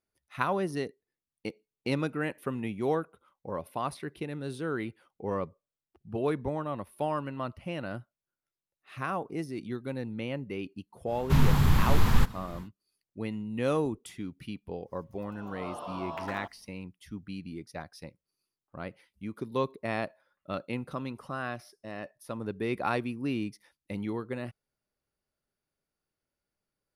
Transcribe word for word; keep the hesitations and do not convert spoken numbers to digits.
How is it i- immigrant from New York or a foster kid in Missouri or a boy born on a farm in Montana? How is it you're going to mandate equality of outcome when no two people are born and raised the exact same to be the exact same, right? You could look at uh, incoming class at some of the big Ivy Leagues, and you're going to